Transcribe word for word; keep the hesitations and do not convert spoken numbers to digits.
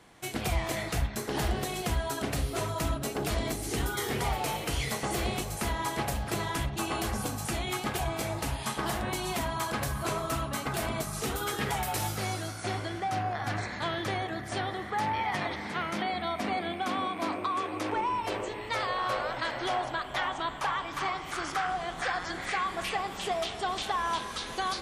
Don't stop.